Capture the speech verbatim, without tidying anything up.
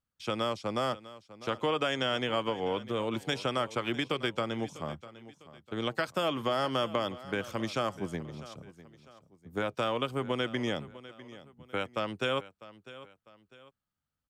שנה, שנה, כשהכל עדיין היה נראה ורוד, או לפני שנה, כשהריבית עוד הייתה נמוכה. אם לקחת הלוואה מהבנק בחמישה אחוזים למשל, ואתה הולך ובונה בניין, ואתה מתאר